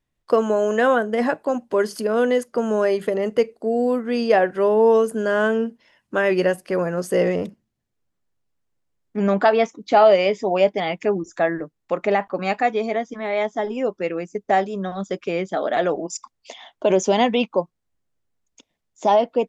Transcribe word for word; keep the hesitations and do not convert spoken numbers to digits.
Como una bandeja con porciones como de diferente curry, arroz, naan. Mae, vieras qué bueno se ve. Nunca había escuchado de eso, voy a tener que buscarlo, porque la comida callejera sí me había salido, pero ese tal y no sé qué es, ahora lo busco. Pero suena rico. ¿Sabe qué